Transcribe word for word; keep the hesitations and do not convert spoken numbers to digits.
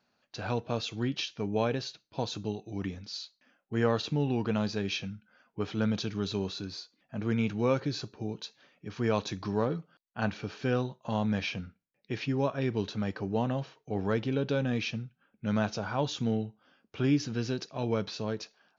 to help us reach the widest possible audience. We are a small organization with limited resources, and we need worker support if we are to grow and fulfill our mission. If you are able to make a one-off or regular donation, no matter how small, please visit our website